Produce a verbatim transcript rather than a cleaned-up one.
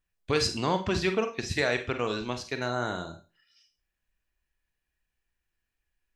Pues no, pues yo creo que sí hay, pero es más que nada.